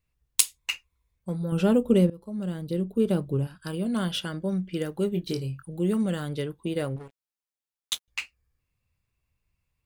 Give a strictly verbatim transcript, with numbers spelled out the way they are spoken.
Omwojo arikureebeka omu rangi erikwiragura ariyo nashamba omupiira gw'ebigyere oguri omu rangi erikwiragura.